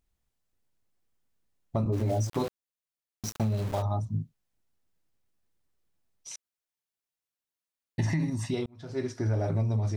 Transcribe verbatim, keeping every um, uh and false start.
Cuando se hace es como más... Es que sí hay muchas series que se alargan demasiado.